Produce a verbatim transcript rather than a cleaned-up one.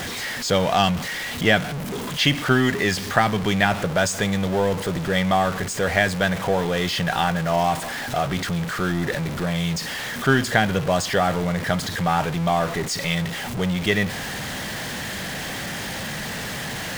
So um, yeah, cheap crude is probably not the best thing in the world for the grain markets. There has been a correlation on and off uh, between crude and the grains. Crude's kind of the bus driver when it comes to commodity markets, and when you get in